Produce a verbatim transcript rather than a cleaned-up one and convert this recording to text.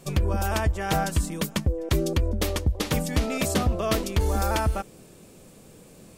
you are just you. If you need somebody, wapa.